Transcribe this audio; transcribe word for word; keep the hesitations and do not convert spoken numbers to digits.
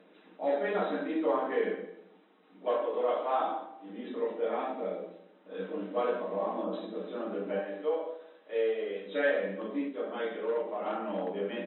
Ho appena sentito anche un quarto d'ora fa il ministro Speranza, eh, con il quale parlavamo della situazione del Veneto, e c'è notizia ormai che loro faranno ovviamente